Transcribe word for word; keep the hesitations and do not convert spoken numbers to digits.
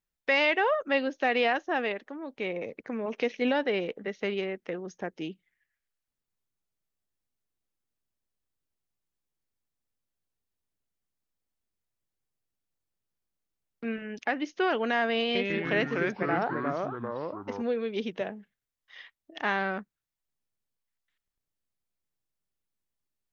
Pero me gustaría saber como que, como qué estilo de, de serie te gusta a ti. Mm, ¿has visto alguna vez Eh, Mujeres Mujeres Desesperadas? Desesperadas. Es muy, muy viejita. Ah,